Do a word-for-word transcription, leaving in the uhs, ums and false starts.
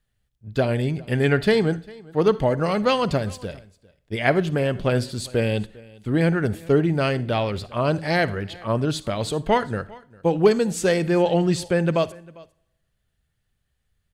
dining, and entertainment for their partner on Valentine's Day. The average man plans to spend three hundred thirty-nine dollars on average on their spouse or partner, but women say they will only spend about